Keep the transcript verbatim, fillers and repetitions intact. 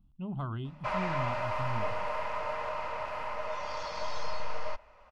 No hurry, if you are not, I can wait.